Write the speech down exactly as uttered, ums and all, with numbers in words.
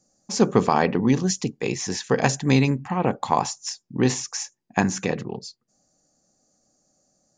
also provide a realistic basis for estimating product costs, risks, and schedules.